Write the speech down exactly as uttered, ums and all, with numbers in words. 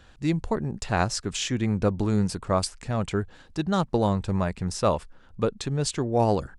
The important task of shooting doubloons across the counter did not belong to Mike himself, but to Mister Waller.